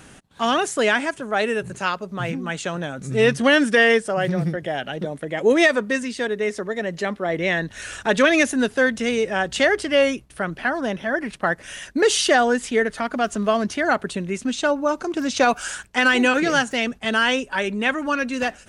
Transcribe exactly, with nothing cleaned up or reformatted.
Honestly, I have to write it at the top of my, my show notes. Mm-hmm. It's Wednesday, so I don't forget. I don't forget. Well, we have a busy show today, so we're going to jump right in. Uh, joining us in the third t- uh, chair today from Pearland Heritage Park, Michelle is here to talk about some volunteer opportunities. Michelle, welcome to the show. And I know Thank your you. last name, and I, I never want to do that.